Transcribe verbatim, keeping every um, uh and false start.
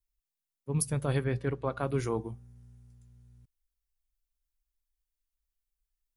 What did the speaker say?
Vamos tentar reverter o placar do jogo.